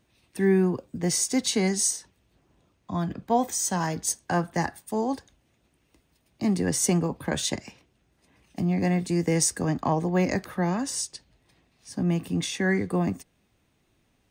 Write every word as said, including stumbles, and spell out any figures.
through the stitches on both sides of that fold and do a single crochet. And you're going to do this going all the way across. So making sure you're going